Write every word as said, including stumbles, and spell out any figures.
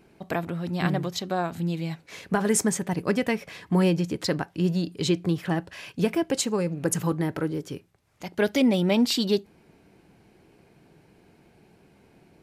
opravdu hodně, anebo třeba v nivě. Bavili jsme se tady o dětech, moje děti třeba jedí žitný chléb. Jaké pečivo je vůbec vhodné pro děti? Tak pro ty nejmenší děti